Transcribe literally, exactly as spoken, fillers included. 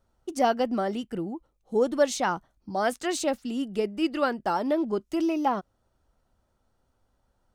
ಈ ಜಾಗದ್ ಮಾಲೀಕ್ರು ಹೋದ್ವರ್ಷ ಮಾಸ್ಟರ್‌ಷೆಫ್‌ಲಿ ಗೆದ್ದಿದ್ರು ಅಂತ ನಂಗ್ ಗೊತ್ತಿರ್ಲಿಲ್ಲ!